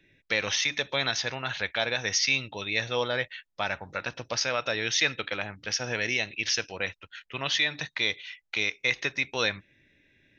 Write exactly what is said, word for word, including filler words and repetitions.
pero sí te pueden hacer unas recargas de cinco o diez dólares para comprarte estos pases de batalla. Yo siento que las empresas deberían irse por esto. ¿Tú no sientes que, que este tipo de